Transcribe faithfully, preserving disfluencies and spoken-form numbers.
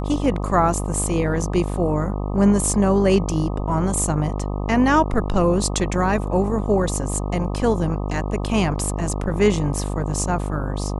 He had crossed the Sierras before, when the snow lay deep on the summit, and now proposed to drive over horses and kill them at the camps as provisions for the sufferers.